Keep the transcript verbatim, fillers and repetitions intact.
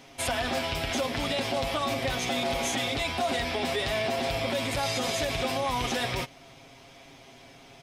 Čo bude potom, každý tuší, nikto nepovie. To veď za to všetko môže.